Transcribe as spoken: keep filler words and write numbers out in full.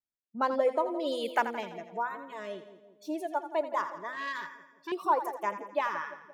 มันเลยต้องมีตำแหน่งแบบว่างไงที่จะต้องเป็นด่านหน้าที่คอยจัดการทุกอย่าง